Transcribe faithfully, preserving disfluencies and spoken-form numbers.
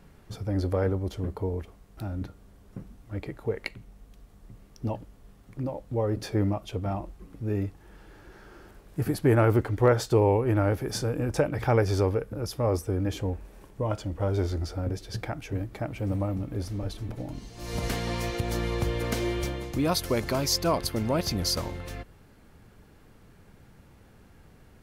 So things available to record and make it quick. Not, not worry too much about the if it's being over compressed, or you know, if it's uh, the technicalities of it. As far as the initial writing process is concerned, it's just capturing capturing the moment is the most important. We asked where Guy starts when writing a song.